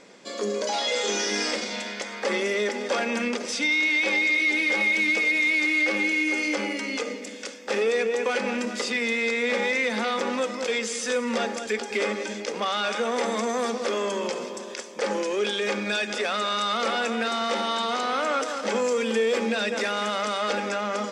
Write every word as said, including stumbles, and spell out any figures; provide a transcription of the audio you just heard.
किस्मत के मारों को भूल न जाना, भूल न जाना।